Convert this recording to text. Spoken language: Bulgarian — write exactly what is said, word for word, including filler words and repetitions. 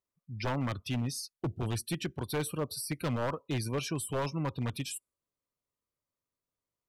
Джон Мартинис оповести, че процесорът Сикамор е извършил сложно математическо